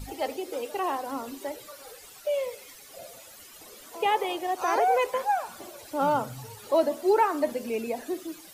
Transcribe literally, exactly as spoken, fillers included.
करके देख रहा आराम से। क्या देख रहा तारक मेहता? हाँ वो तो पूरा अंदर तक ले लिया।